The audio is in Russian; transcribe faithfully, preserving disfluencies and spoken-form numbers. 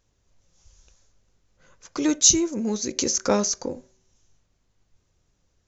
включи в музыке сказку